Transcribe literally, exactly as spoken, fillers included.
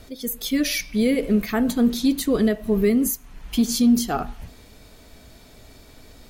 Kirchspiel im Kanton Quito in der Provinz Pichincha.